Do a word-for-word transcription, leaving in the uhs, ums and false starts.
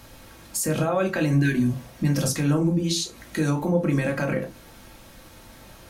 Cerraba el calendario, mientras que Long Beach quedó como primera carrera.